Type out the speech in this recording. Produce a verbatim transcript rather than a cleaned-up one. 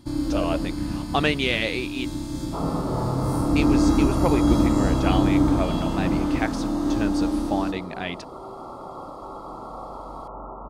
So I think, I mean, yeah, it, it it was it was probably a good thing we're a Darling and Co and not maybe a Caxton in terms of finding a